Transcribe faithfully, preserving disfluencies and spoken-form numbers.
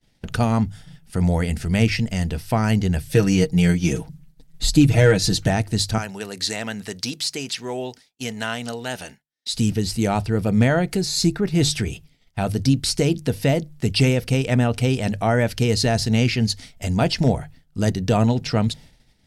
dot com for more information and to find an affiliate near you. Steve Harris is back. This time we'll examine the deep state's role in nine eleven. Steve is the author of America's Secret History, How the Deep State, the Fed, the J F K, M L K, and R F K assassinations, and much more led to Donald Trump's